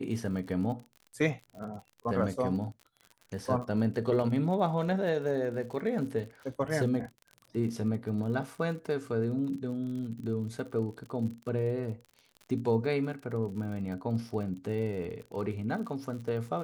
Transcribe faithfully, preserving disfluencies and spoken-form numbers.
y se me quemó. Sí, ah, con se razón. me quemó. Exactamente, con, con los mismos bajones de, de, de corriente. De corriente. Se me, sí, se me quemó la fuente, fue de un, de un, de un C P U que compré tipo gamer, pero me venía con fuente original, con fuente de fábrica.